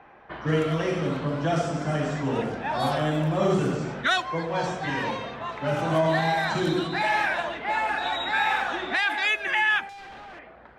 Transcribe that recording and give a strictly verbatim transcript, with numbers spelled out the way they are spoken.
Drake Latham from Justice High School. Ryan Moses Go. from Westfield. Referee on two.